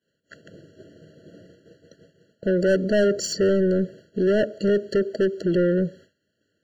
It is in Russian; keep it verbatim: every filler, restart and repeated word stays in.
Угадай цену, я это куплю.